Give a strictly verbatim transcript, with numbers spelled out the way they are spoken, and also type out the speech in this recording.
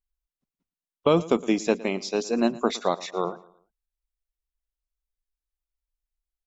Both of these advances in infrastructure